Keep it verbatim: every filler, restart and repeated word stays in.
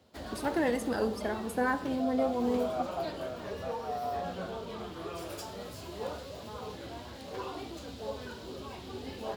مش فاكره الاسم قوي بصراحه، بس انا عارفه ان هما ليهم اغنيه فيه.